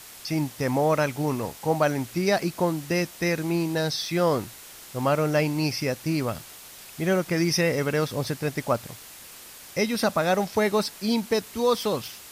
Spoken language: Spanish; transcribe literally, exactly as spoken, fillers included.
sin temor alguno, con valentía y con determinación. Tomaron la iniciativa. Miren lo que dice Hebreos once treinta y cuatro. Ellos apagaron fuegos impetuosos